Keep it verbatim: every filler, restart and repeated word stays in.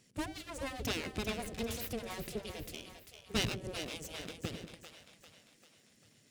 Then there is no doubt that it has been a system of community, that everyone is well being.